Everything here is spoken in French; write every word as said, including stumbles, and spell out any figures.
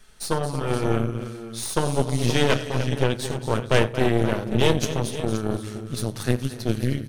sans me, sans m'obliger à prendre une direction qui n'aurait pas été la mienne. Je pense qu'ils ont très vite vu